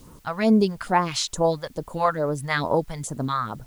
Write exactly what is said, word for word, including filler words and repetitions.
A rending crash told that the quarter was now open to the mob.